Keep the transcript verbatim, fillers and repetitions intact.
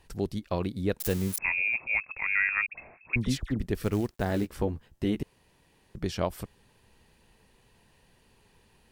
wo die Alliierten zum Beispiel bei der Verurteilung vom D D R-Beschaffer